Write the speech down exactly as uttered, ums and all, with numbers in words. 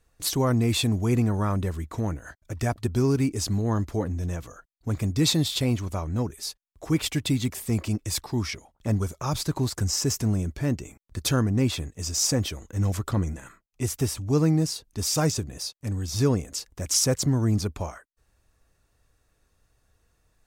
To our nation waiting around every corner, adaptability is more important than ever. When conditions change without notice, quick strategic thinking is crucial. And with obstacles consistently impending, determination is essential in overcoming them. It's this willingness, decisiveness, and resilience that sets Marines apart.